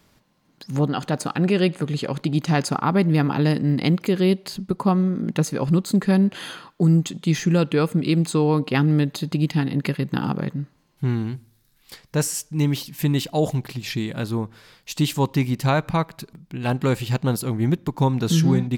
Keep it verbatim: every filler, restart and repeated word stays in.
wurden auch dazu angeregt, wirklich auch digital zu arbeiten. Wir haben alle ein Endgerät bekommen, das wir auch nutzen können. Und die Schüler dürfen ebenso gern mit digitalen Endgeräten arbeiten. Hm. Das ist nämlich, finde ich, auch ein Klischee. Also Stichwort Digitalpakt. Landläufig hat man es irgendwie mitbekommen, dass mhm. Schulen